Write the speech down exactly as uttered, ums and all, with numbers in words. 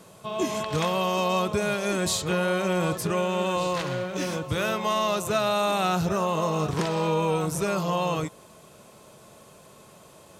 داد عشقت را به ما زهرا روزه های